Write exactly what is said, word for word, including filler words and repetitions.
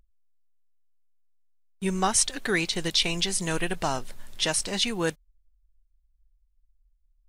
You must agree to the changes noted above, just as you would